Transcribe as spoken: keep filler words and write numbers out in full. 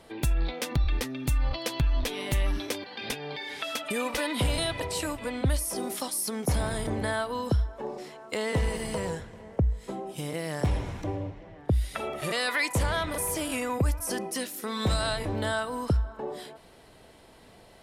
Yeah. You've been here, but you've been missing for some time now. Yeah, yeah. Every time I see you, it's a different vibe now.